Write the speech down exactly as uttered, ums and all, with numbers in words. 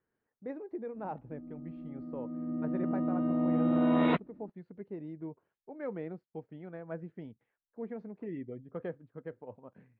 Mesmo não entendendo nada, né? Porque é um bichinho só. Mas ele vai estar lá acompanhando. Super fofinho, super querido. O meu menos fofinho, né? Mas enfim, continua sendo querido, de qualquer, de qualquer forma.